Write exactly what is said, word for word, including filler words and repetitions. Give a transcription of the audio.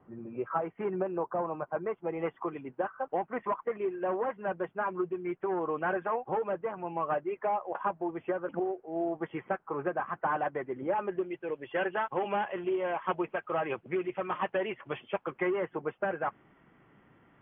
اللي خايفين منه كونه ما فماش ماليناش كل اللي تدخل، وان بليس وقت اللي لوجنا باش نعملوا ديمي تور ونرجعوا هما دهموا من غاديكا وحبوا باش يضربوا وباش يسكروا زاد حتى على العباد اللي يعمل ديمي تور وباش يرجع، هما اللي حبوا يسكروا عليهم، اللي فما حتى ريسك باش تشق الكياس وباش ترجع.